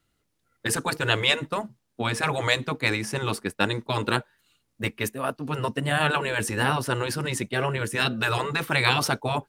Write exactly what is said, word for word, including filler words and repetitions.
ese cuestionamiento o ese argumento que dicen los que están en contra de que este vato pues no tenía la universidad, o sea, no hizo ni siquiera la universidad. ¿De dónde fregado sacó